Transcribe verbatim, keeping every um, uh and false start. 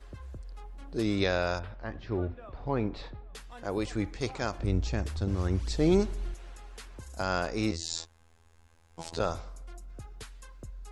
the uh, actual point at which we pick up in chapter nineteen uh, is after